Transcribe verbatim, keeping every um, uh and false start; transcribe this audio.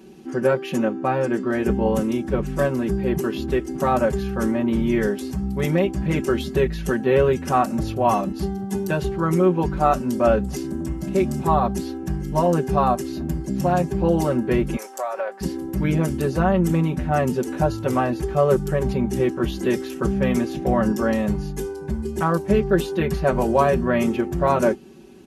production of biodegradable and eco-friendly paper stick products for many years. We make paper sticks for daily cotton swabs, dust removal cotton buds, cake pops, lollipops, flagpole and baking products. We have designed many kinds of customized color printing paper sticks for famous foreign brands. Our paper sticks have a wide range of products